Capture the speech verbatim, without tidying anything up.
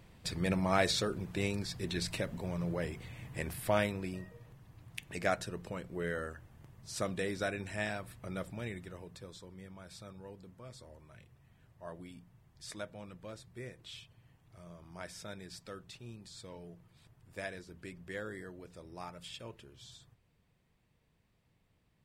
to minimize certain things, it just kept going away. And finally, it got to the point where some days I didn't have enough money to get a hotel, so me and my son rode the bus all night, or we slept on the bus bench. Um, my son is thirteen, so that is a big barrier with a lot of shelters.